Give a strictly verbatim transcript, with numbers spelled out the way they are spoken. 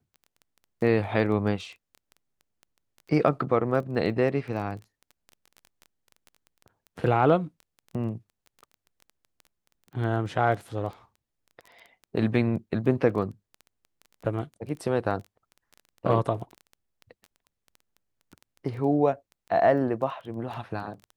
ايه حلو ماشي. ايه اكبر مبنى اداري في العالم؟ في العالم؟ مم. آه مش عارف بصراحة. البن... البنتاجون. تمام. اكيد سمعت عنه. اه طيب. طبعا. ايه هو اقل بحر ملوحة في العالم؟